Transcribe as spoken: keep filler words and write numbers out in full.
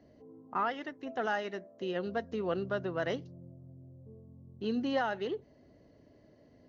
ஆயிரத்தி தொள்ளாயிரத்தி எண்பத்தி ஒன்பது வரை இந்தியாவில்